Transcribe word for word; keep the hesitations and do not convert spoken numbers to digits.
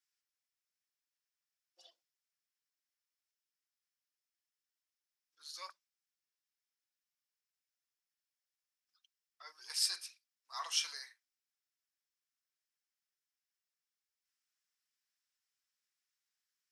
بالظبط. السيتي، معرفش ليه.